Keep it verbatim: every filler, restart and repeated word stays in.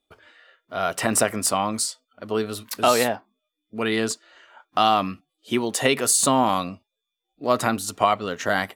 uh, ten second songs, I believe is, is oh, yeah. what he is. Um, he will take a song, a lot of times it's a popular track,